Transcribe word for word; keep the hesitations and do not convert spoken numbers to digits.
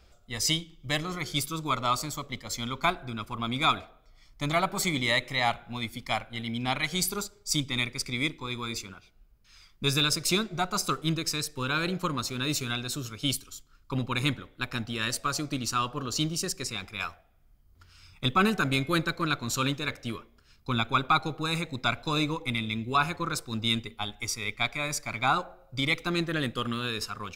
y así ver los registros guardados en su aplicación local de una forma amigable. Tendrá la posibilidad de crear, modificar y eliminar registros sin tener que escribir código adicional. Desde la sección Data Store Indexes podrá ver información adicional de sus registros, como por ejemplo la cantidad de espacio utilizado por los índices que se han creado. El panel también cuenta con la consola interactiva, con la cual Paco puede ejecutar código en el lenguaje correspondiente al S D K que ha descargado directamente en el entorno de desarrollo.